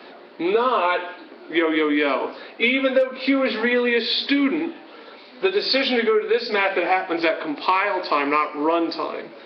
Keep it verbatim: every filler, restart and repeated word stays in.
not yo, yo, yo. Even though Q is really a student, the decision to go to this math that happens at compile time, not run time.